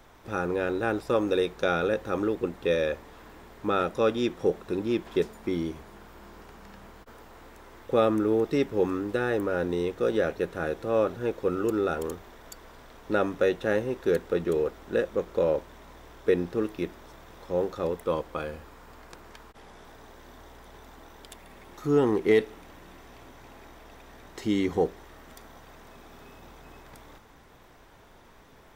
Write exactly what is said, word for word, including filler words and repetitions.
ผ่านงานด้านซ่อมนาฬิกาและทำลูกกุญแจมาก็ยี่สิบหกถึงยี่สิบเจ็ดปีความรู้ที่ผมได้มานี้ก็อยากจะถ่ายทอดให้คนรุ่นหลังนำไปใช้ให้เกิดประโยชน์และประกอบเป็นธุรกิจของเขาต่อไปเครื่อง เอส ที หก